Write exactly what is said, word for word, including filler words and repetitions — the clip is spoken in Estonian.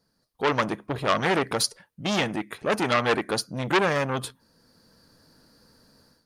kolmandik Põhja-Ameerikast, viiendik Ladina-Ameerikast ning ülejäänud